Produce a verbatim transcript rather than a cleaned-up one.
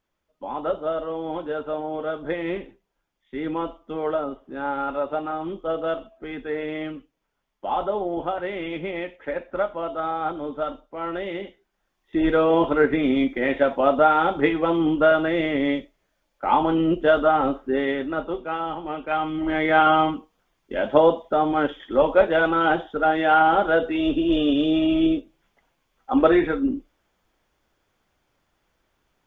पादसरोजसौरभे श्रीमत्तुलस्यारसनं तदर्पिते पादौ हरेः क्षेत्रपदानुसर्पणे शिरो हृषीकेशपदाभिवन्दने कामञ्च दास्ये न तु कामकाम्ययां यथोत्तमश्लोकजनाश्रयारतिः. अंबरीषन्